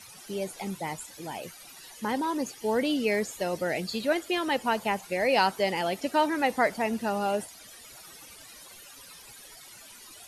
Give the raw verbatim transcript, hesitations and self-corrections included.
happiest and best life. My mom is forty years sober, and she joins me on my podcast very often. I like to call her my part-time co-host.